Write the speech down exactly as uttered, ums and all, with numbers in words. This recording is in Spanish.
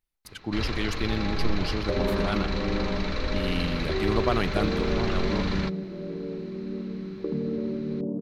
Es curioso que ellos tienen muchos museos de porcelana y aquí en Europa no hay tanto, ¿no?